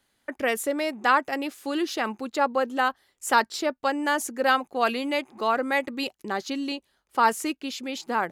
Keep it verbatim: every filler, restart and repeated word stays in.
TRESemmé दाट आनी फूल शॅम्पूच्या बदला सातशें पन्नास ग्राम क्वॉलिनट गॉरमेट बीं नाशिल्लीं फार्सी किशमिश धाड